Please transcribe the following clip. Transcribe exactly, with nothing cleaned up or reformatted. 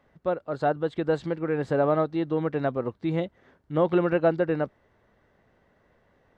पर और सात बज के दस मिनट को ट्रेनें रवाना होती है, दो मिनट ट्रेन पर रुकती हैं। नौ किलोमीटर का अंतर ट्रेन